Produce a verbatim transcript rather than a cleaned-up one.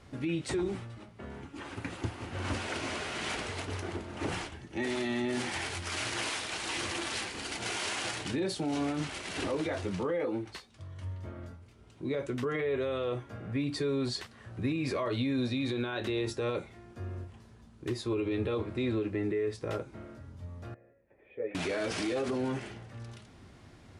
V two. And this one, oh, we got the bread ones. We got the bread uh, V twos. These are used. These are not dead stock. This would have been dope if these would have been dead stock. Show you guys the other one.